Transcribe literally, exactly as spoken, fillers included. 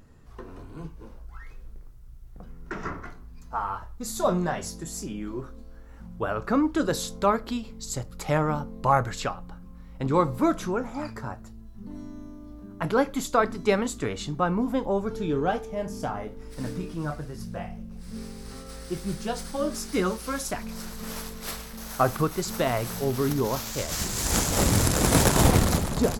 Ah, it's so nice to see you. Welcome to the Starkey Cetera Barbershop and your virtual haircut. I'd like to start the demonstration by moving over to your right-hand side and picking up this bag. If you just hold still for a second, I'll put this bag over your head. Just